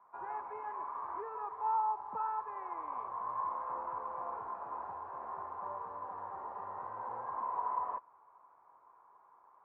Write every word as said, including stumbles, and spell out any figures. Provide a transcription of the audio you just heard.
Champion, Beautiful Bobby!